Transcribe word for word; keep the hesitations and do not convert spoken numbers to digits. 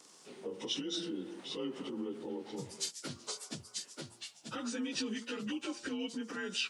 а впоследствии стали употреблять молоко. Как заметил Виктор Дутов, пилотный проект